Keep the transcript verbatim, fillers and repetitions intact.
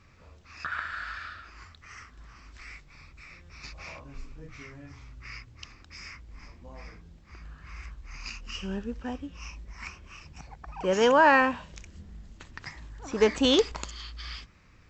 Show everybody. There they were. See the teeth?